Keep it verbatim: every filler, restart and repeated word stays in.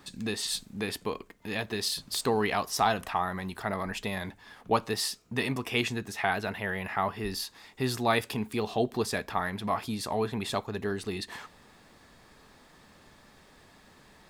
this this book, at this story outside of time, and you kind of understand what this, the implication that this has on Harry and how his his life can feel hopeless at times, about he's always going to be stuck with the Dursleys.